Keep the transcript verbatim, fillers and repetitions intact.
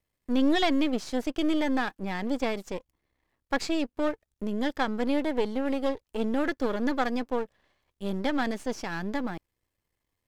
നിങ്ങൾ എന്നെ വിശ്വസിക്കുന്നില്ലെന്നാ ഞാൻ വിചാരിച്ചെ. പക്ഷേ ഇപ്പോൾ നിങ്ങൾ കമ്പനിയുടെ വെല്ലുവിളികൾ എന്നോട് തുറന്നു പറഞ്ഞപ്പോൾ എന്റെ മനസ്സ് ശാന്തമായി.